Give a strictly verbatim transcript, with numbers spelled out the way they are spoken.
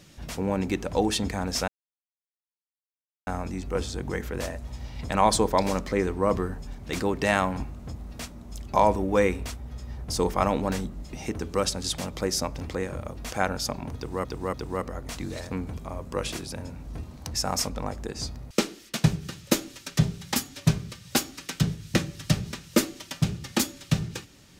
I wanted to get the ocean kind of sound. These brushes are great for that. And also if I want to play the rubber, they go down all the way. So if I don't want to hit the brush and I just want to play something, play a, a pattern or something with the rubber, the rubber, the rubber, I can do that. Some uh, brushes, and it sounds something like this.